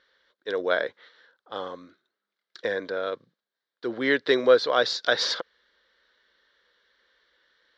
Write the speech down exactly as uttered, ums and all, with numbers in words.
in a way. Um, and uh, the weird thing was, so I, I